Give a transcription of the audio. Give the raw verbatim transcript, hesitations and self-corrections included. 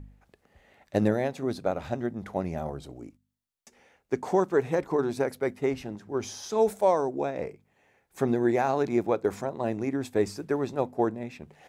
And their answer was about one hundred twenty hours a week. The corporate headquarters expectations were so far away from the reality of what their frontline leaders faced that there was no coordination.